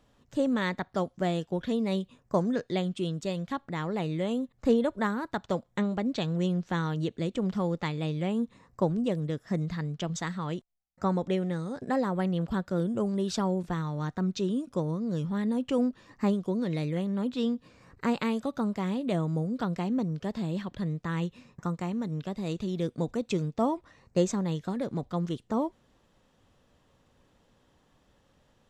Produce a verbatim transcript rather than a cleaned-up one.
Khi mà tập tục về cuộc thi này cũng được lan truyền trên khắp đảo Đài Loan, thì lúc đó tập tục ăn bánh trạng nguyên vào dịp lễ Trung thu tại Đài Loan cũng dần được hình thành trong xã hội. Còn một điều nữa, đó là quan niệm khoa cử luôn đi sâu vào tâm trí của người Hoa nói chung hay của người Đài Loan nói riêng. Ai ai có con cái đều muốn con cái mình có thể học thành tài, con cái mình có thể thi được một cái trường tốt để sau này có được một công việc tốt.